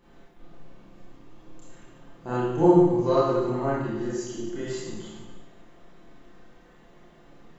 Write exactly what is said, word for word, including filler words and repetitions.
альбом влада бумаги детские песенки